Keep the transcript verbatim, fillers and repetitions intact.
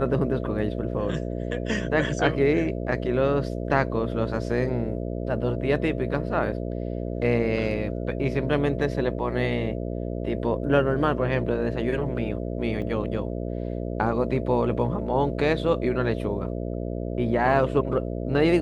No te juntes con ellos, por favor. Aquí, aquí los tacos los hacen la tortilla típica, ¿sabes? Eh, y simplemente se le pone tipo, lo normal, por ejemplo, de desayuno mío, mío, yo, yo. Hago tipo, le pongo jamón, queso y una lechuga. Y ya uso un, ro- nadie